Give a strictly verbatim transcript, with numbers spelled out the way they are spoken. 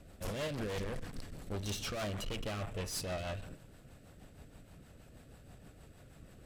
And Land Raider will just try and take out this uh,